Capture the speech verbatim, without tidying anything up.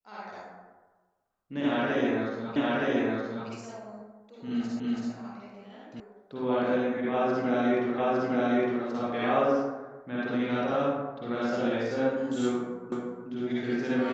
नहीं आटा ही लेना उसका, नहीं आटा ही लेना उसका। पिसा हुआ तो हम्म उसको हम्म उसमें आटा लेना है ना। तो आटा लेने के बाद उसमें डालिए प्याज में डालिए थोड़ा सा प्याज, मैं तो नहीं खाता, थोड़ा सा लहसुन जो जो कि फिर से मैं